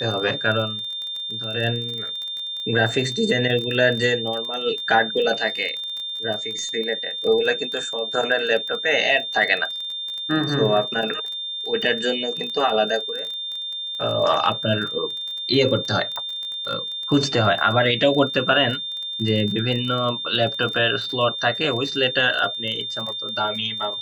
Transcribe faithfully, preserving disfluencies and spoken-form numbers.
করতে হবে, কারণ ধরেন গ্রাফিক্স ডিজাইনের গুলার যে নর্মাল কার্ড গুলা থাকে গ্রাফিক্স রিলেটেড, ওগুলা কিন্তু সব ধরনের ল্যাপটপে অ্যাড থাকে না। হুম তো হুম আপনার ওইটার জন্য কিন্তু আলাদা করে আহ, আপনার ইয়ে করতে হয়, আহ, খুঁজতে হয়। আবার এটাও করতে পারেন যে বিভিন্ন ল্যাপটপের স্লট থাকে, ওই স্লটে আপনি ইচ্ছা মতো দামি বা